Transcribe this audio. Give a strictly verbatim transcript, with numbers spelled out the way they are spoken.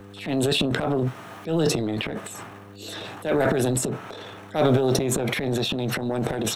transition probability matrix that represents the probabilities of transitioning from one part of